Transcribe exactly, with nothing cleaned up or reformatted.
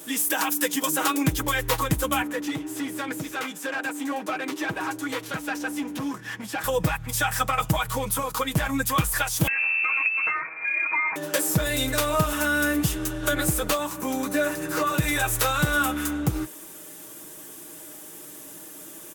لیست هفتکی واسه همونه که باید بکنی تو بردگی. سیزم سیزم میگذره از این اون بره میگرده حتی یک وسش از این دور میچرخه و بد میچرخه برات باید کنترل کنی درون تو از خشم. اسم این آهنگ به مثل باغ بوده خالی از غم.